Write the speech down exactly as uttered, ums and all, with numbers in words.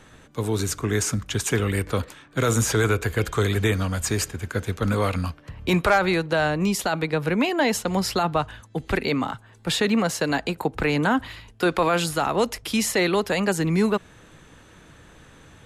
pa voziti s kolesom čez celo leto. Razen seveda takrat, ko je ledeno na cesti, takrat je pa nevarno. In pravijo, da ni slabega vremena, je samo slaba oprema. Pa širimo se na Ekoprena, to je pa vaš zavod, ki se je lotil enega zanimivega